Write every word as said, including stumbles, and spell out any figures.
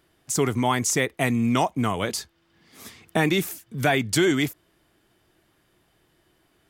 sort of mindset and not know it? And if they do, if